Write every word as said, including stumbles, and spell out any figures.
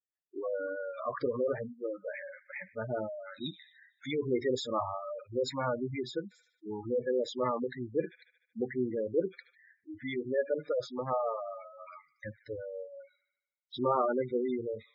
واكتر اغنيه بحب بحبها ليه في اغنيتين الصراحه، اغنيه اسمها بيبي سيلف، واغنيه تانية اسمها موكينج بيرد موكينج بيرد وفي اغنيه ثالثه اسمها كانت اسمها نجوي